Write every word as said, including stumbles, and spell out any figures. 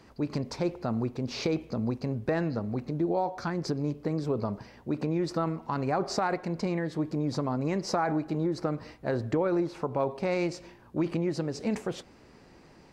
We can take them, we can shape them, we can bend them, we can do all kinds of neat things with them. We can use them on the outside of containers, we can use them on the inside, we can use them as doilies for bouquets, we can use them as infrastructure.